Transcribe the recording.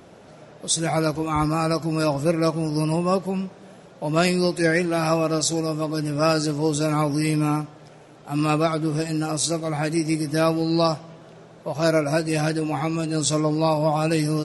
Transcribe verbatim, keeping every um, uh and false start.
يصلح لكم أعمالكم ويغفر لكم ذنوبكم ومن يطع الله ورسوله فقد فاز فوزا عظيما. أما بعد فإن أصدق الحديث كتاب الله وخير الهدي هدي محمد صلى الله عليه